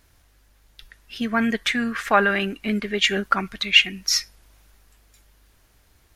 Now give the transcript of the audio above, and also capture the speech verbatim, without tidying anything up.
He won the two following individual competitions.